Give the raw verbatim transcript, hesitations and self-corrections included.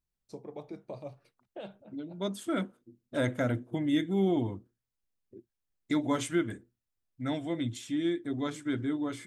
só pra bater papo. Eu boto fé. É, cara, comigo eu gosto de beber. Não vou mentir, eu gosto de beber, eu gosto